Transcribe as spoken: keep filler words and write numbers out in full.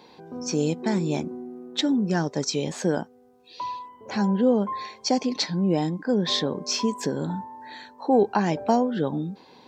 皆扮演重要的角色。倘若家庭成员各守其责，互爱包容，